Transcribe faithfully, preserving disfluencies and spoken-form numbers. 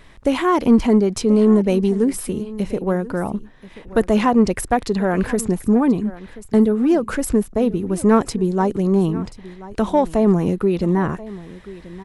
They had intended to name the baby Lucy if it were a girl, but they hadn't expected her on Christmas morning, and a real Christmas baby was not to be lightly named. The whole family agreed in that.